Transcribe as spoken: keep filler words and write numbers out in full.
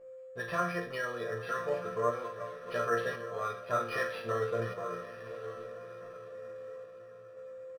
The township nearly encircles the borough of Jefferson on Township's northern border.